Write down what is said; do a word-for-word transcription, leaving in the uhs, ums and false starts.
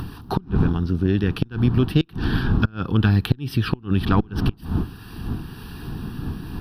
Kunde, wenn man so will, der Kinderbibliothek. Äh, und daher kenne ich sie schon und ich glaube, das geht